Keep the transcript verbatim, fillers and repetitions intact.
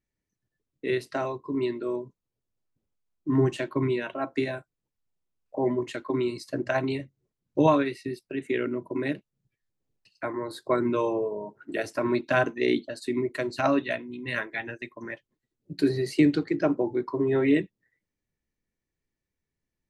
He estado comiendo mucha comida rápida o mucha comida instantánea, o a veces prefiero no comer. Digamos, cuando ya está muy tarde y ya estoy muy cansado, ya ni me dan ganas de comer. Entonces siento que tampoco he comido bien.